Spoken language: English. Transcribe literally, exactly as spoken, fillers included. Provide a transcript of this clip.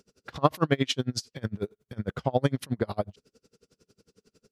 confirmations and the and the calling from God